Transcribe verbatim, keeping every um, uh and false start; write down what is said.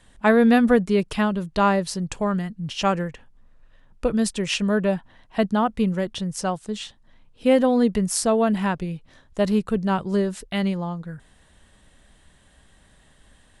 I remembered the account of Dives and torment and shuddered. But Mister Shimerda had not been rich and selfish. He had only been so unhappy that he could not live any longer.